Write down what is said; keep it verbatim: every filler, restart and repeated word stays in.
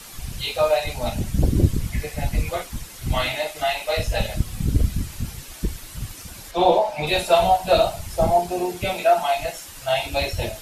A का value one, it is nothing but minus nine by seven. तो मुझे सम of the some of the root क्या मिला, minus nine by seven.